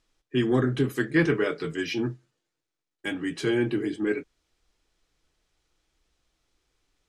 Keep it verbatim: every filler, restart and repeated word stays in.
He wanted to forget about the vision and return to his meditation.